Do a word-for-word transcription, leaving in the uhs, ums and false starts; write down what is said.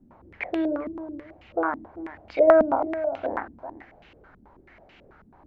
two, one, zero,